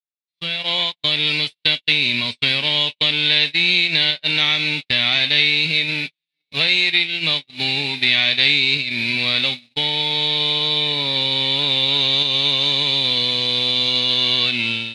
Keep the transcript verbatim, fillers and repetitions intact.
صراط المستقيم صراط الذين أنعمت عليهم غير المغضوب عليهم ولا الضالين.